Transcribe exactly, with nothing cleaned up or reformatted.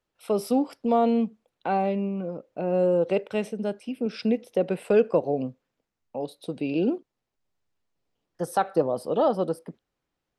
versucht man, einen, äh, repräsentativen Schnitt der Bevölkerung auszuwählen. Das sagt dir was, oder? Also das gibt